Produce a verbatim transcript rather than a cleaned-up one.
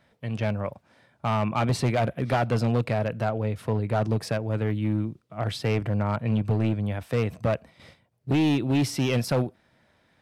in general. Um, obviously, God, God doesn't look at it that way fully. God looks at whether you are saved or not, and you believe and you have faith. But we we see, and so